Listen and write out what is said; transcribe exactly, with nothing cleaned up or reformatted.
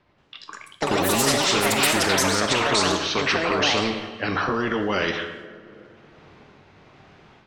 The woman said she had never heard of such a person and hurried away.